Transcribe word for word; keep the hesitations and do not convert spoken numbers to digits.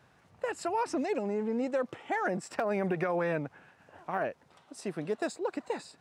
That's so awesome. They don't even need their parents telling them to go in. All right, let's see if we can get this. Look at this.